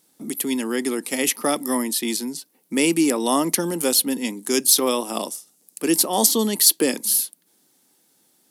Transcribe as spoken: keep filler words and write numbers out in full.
between the regular cash crop growing seasons may be a long-term investment in good soil health, but it's also an expense.